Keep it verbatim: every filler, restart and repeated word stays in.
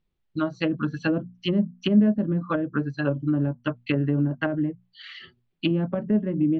No sé, el procesador tiene tiende a ser mejor el procesador de una laptop que el de una tablet. Y aparte el rendimiento